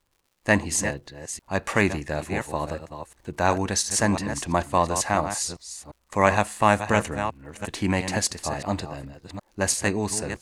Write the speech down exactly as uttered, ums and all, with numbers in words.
Then he said, I pray thee therefore, Father, that thou wouldest send him to my father's house, for I have five brethren, that he may testify unto them, lest they also